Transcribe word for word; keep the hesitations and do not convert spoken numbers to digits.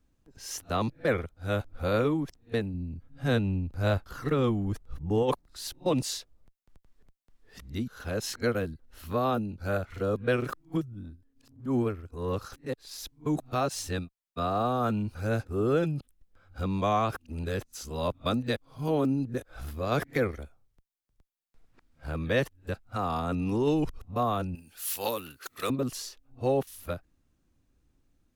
Stamper, houten, en groot boxpons. Die geskerel van rubberkoel, door lichte spookasem aan hun, maakt net slapende hond wakker. Met de aanloopbaan vol krummels hoffen.